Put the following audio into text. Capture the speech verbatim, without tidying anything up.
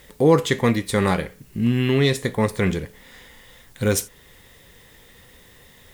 Orice condiționare nu este constrângere. Răsp-